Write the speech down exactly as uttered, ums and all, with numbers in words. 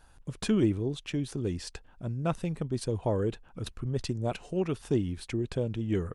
Of two evils, choose the least, and nothing can be so horrid as permitting that horde of thieves to return to Europe.